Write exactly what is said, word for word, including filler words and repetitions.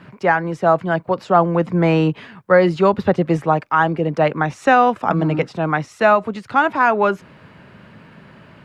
down on yourself and you're like, what's wrong with me? Whereas your perspective is like, I'm going to date myself. I'm mm. going to get to know myself, which is kind of how I was